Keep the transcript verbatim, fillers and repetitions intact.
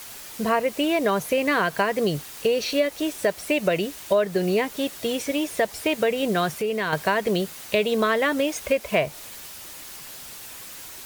भारतीय नौसेना अकादमी एशिया की सबसे बड़ी और दुनिया की तीसरी सबसे बड़ी नौसेना अकादमी एड़िमाला में स्थित है।